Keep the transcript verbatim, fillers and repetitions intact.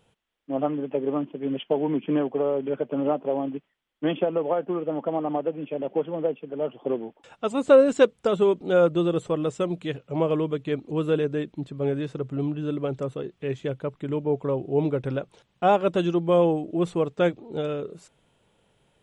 نو الحمدلله تقریبا څه مشپغو میچونه وکړه د ختمرات روان دي ان شاء الله بغیر ټول ته مکمل آماده دي ان شاء الله کوشش وکړو چې د لاس خراب وکړو اصل سره تاسو دوه زره څوارلسم کې هغه لوبه کې وزلې د چې بنگلاديش سره په لومړي ځل باندې تاسو ایشیا کپ کې لوبه وکړه اوم غټله هغه تجربه اوس ورته